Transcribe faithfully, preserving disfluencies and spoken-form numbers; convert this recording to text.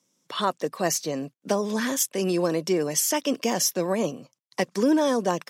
Pop the question, the last thing you want to do is second-guess the ring. At Blue Nile dot